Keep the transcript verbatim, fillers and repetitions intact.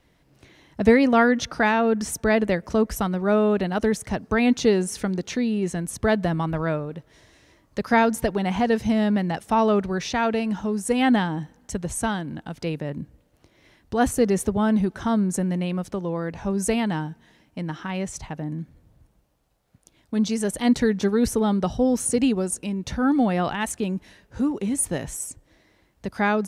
A very large crowd spread their cloaks on the road, and others cut branches from the trees and spread them on the road. The crowds that went ahead of him and that followed were shouting, "Hosanna to the Son of David. Blessed is the one who comes in the name of the Lord. Hosanna in the highest heaven." When Jesus entered Jerusalem, the whole city was in turmoil, asking, "Who is this?" The crowds